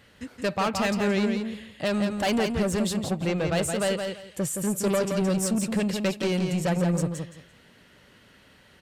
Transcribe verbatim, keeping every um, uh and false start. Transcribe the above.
Der Bar Tambourine, ähm, deine persönlichen Probleme, weißt du, weil das sind so Leute, die hören zu, die können nicht weggehen, die sagen dann so,